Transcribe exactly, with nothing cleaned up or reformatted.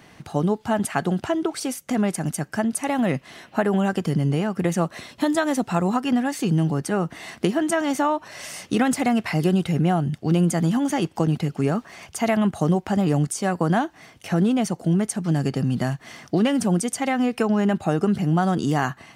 번호판 자동 판독 시스템을 장착한 차량을 활용을 하게 되는데요. 그래서 현장에서 바로 확인을 할 수 있는 거죠. 근데 현장에서 이런 차량이 발견이 되면 운행자는 형사 입건이 되고요. 차량은 번호판을 영치하거나 견인해서 공매 처분하게 됩니다. 운행 정지 차량일 경우에는 벌금 백만 원 이하,